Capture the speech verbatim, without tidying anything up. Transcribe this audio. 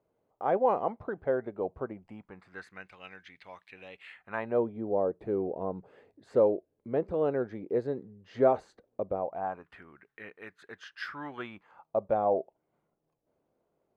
I want. I'm prepared to go pretty deep into this mental energy talk today, and I know you are too. Um, so mental energy isn't just about attitude. It, it's it's truly about